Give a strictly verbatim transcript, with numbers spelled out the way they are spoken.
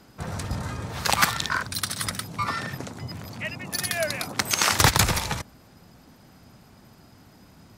Enemies in the area!